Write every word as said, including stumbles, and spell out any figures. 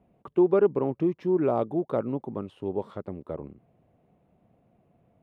اکتوبر برونٛٹھٕے چھُ لاگو کرنُک منصوبہٕ ختم کرُن۔